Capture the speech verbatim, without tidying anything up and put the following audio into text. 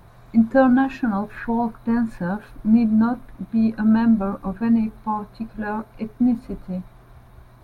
International folk dancers need not be a member of any particular ethnicity.